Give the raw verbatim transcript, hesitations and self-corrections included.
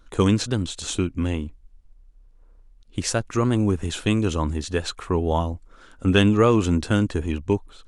Coincidence to suit me. He sat drumming with his fingers on his desk for a while, and then rose and turned to his books.